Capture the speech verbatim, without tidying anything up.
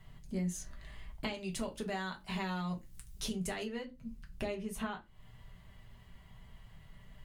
Yes. And you talked about how King David gave his heart